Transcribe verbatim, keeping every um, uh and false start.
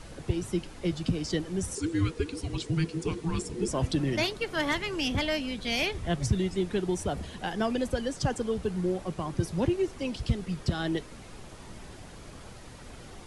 basic education. And Miz Sibiwa, thank you so much for making time for us this afternoon. Thank you for having me. Hello, U J. Absolutely incredible stuff. Uh, now, Minister, let's chat a little bit more about this. What do you think can be done